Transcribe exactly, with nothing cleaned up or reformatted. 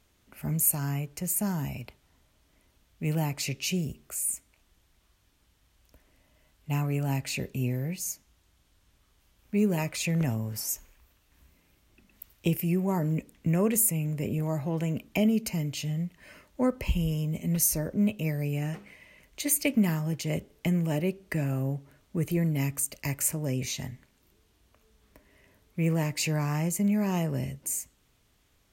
from side to side. Relax your cheeks. Now relax your ears. Relax your nose. If you are n- noticing that you are holding any tension or pain in a certain area, just acknowledge it and let it go with your next exhalation. Relax your eyes and your eyelids.